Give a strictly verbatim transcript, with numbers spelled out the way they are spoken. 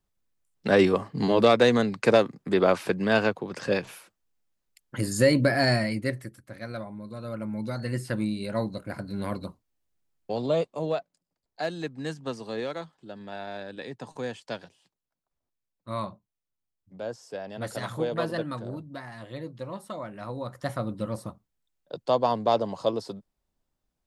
ايوه، الموضوع دايما كده بيبقى في دماغك وبتخاف. ازاي بقى قدرت تتغلب على الموضوع ده، ولا الموضوع ده لسه بيراودك لحد النهارده؟ والله هو قل بنسبة صغيرة لما لقيت اخويا اشتغل. اه. بس يعني انا بس كان اخوك اخويا بذل برضك. مجهود بقى غير الدراسة، ولا هو اكتفى بالدراسة؟ طبعا بعد ما خلص